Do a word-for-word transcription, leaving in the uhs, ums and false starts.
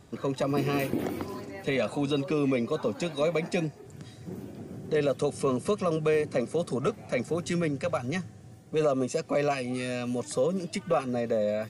không trăm hai mươi hai thì ở khu dân cư mình có tổ chức gói bánh chưng. Đây là thuộc phường Phước Long B, thành phố Thủ Đức, thành phố Hồ Chí Minh các bạn nhé. Bây giờ mình sẽ quay lại một số những trích đoạn này để